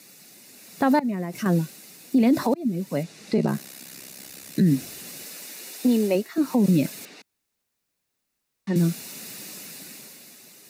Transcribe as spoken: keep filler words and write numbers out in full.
到外面来看了，你连头也没回，对吧？嗯，你没看后面，看呢？